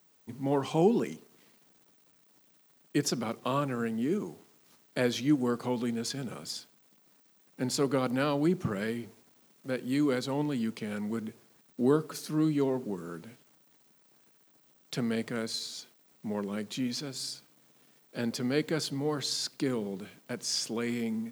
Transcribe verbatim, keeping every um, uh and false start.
more holy. It's about honoring you as you work holiness in us. And so, God, now we pray that you, as only you can, would work through your word to make us more like Jesus and to make us more skilled at slaying